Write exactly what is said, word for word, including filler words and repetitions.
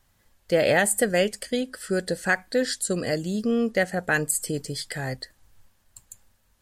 Der Erste Weltkrieg führte faktisch zum Erliegen der Verbandstätigkeit.